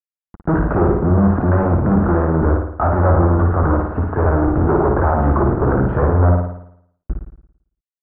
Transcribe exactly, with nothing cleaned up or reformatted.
Perché Miss May Bigland aveva voluto farlo assistere all'epilogo tragico di quella vicenda?